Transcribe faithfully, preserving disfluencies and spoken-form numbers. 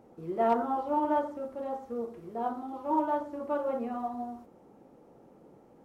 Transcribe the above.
Il la mangeant la soupe, la soupe, il la mangeant la soupe à l'oignon.